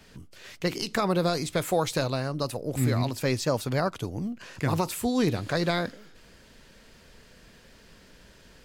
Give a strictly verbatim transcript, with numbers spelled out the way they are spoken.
Kijk, ik kan me er wel iets bij voorstellen, hè, omdat we ongeveer mm. alle twee hetzelfde werk doen. Ja. Maar wat voel je dan? Kan je daar...